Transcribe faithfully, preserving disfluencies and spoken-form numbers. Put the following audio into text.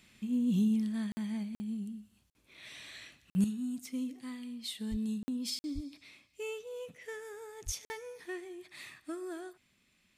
回来。你最爱说你是一颗尘埃，哦